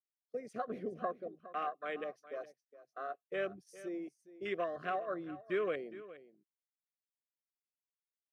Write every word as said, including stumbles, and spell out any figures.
Please help me welcome uh, my next guest, uh, M C Evil. How are you doing?